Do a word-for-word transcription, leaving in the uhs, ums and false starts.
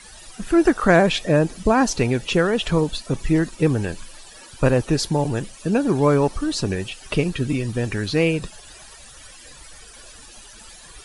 A further crash and blasting of cherished hopes appeared imminent, but at this moment another royal personage came to the inventor's aid.